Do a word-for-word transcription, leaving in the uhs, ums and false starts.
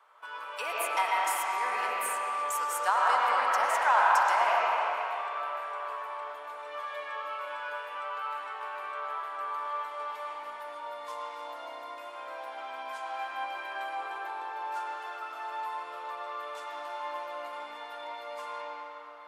It's an experience, so stop in for a test drive today.